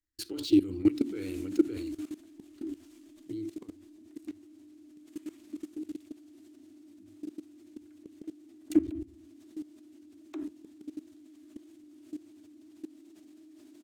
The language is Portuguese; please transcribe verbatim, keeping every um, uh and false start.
Esportiva, muito bem, muito bem.